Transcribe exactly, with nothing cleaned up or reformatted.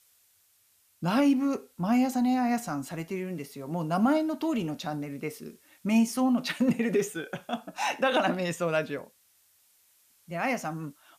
ライブ、毎朝ね、あやさんされているんですよ。もう名前の通りのチャンネルです。瞑想のチャンネルです。だから瞑想ラジオ。で、あやさん、